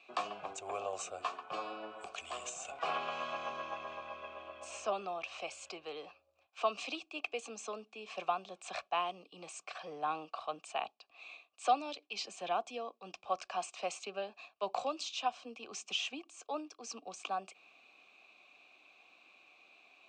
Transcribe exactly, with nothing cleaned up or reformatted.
Tålelse och genießen. Sonor Festival. Vom Freitag bis zum Sonntag verwandelt sich Bern in ein Klangkonzert. Sonor ist ein Radio- und Podcast-Festival, wo Kunstschaffende aus der Schweiz und aus dem Ausland